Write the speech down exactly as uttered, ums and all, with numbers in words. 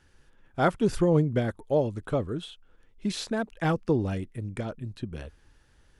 After throwing back all the covers, he snapped out the light and got into bed.